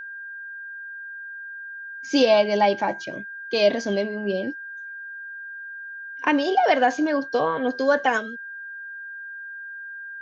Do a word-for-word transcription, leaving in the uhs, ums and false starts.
Sí, es de live action, que resume muy bien. A mí la verdad sí me gustó, no estuvo tan